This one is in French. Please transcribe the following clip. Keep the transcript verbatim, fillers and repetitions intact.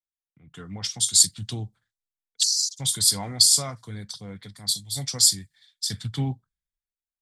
Donc, heu, moi, je pense que c'est plutôt je pense que c'est vraiment ça, connaître, heu, quelqu'un à cent pour cent, tu vois? C'est c'est plutôt